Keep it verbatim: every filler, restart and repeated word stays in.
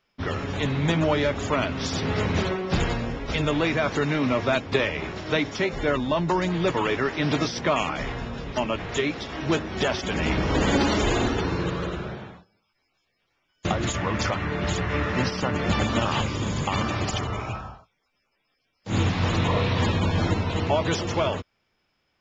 In Mimoyac, France. In the late afternoon of that day, they take their lumbering liberator into the sky on a date with destiny. Ice Road Truckers, this Sunday at nine on History. August twelfth.